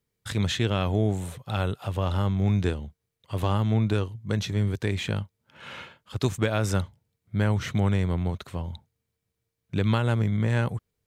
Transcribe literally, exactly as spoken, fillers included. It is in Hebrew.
עם השיר האהוב על אברהם מונדר. אברהם מונדר, בן שבעים ותשע, חטוף בעזה, מאה ושמונה יממות כבר. למעלה ממאה